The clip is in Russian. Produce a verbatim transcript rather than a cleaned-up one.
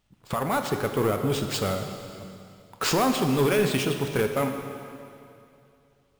формаций, которые относятся к сланцу, но в реальности, еще раз повторяю, там